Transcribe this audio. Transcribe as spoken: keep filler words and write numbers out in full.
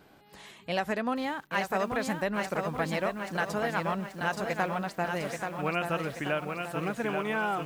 En la ceremonia ha estado presente nuestro compañero Nacho de Gamón. Nacho, ¿qué tal? Buenas tardes. Buenas tardes, Pilar. Buenas tardes. Una ceremonia